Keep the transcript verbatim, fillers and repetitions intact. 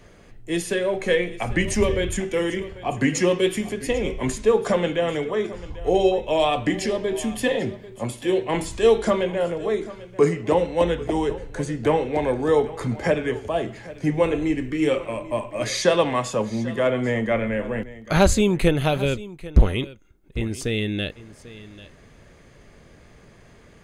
It say, okay, I beat you up at two thirty, I beat you up at two fifteen. I'm still coming down in weight. Or uh, I beat you up at two ten. I'm still I'm still coming down in weight. But he don't want to do it because he don't want a real competitive fight. He wanted me to be a, a, a shell of myself when we got in there and got in that ring. Hasim can have a point in saying that